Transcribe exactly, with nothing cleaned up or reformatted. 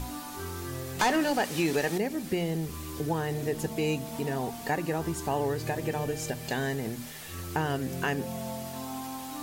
I don't know about you, but I've never been one that's a big, you know, got to get all these followers, got to get all this stuff done. And um, I'm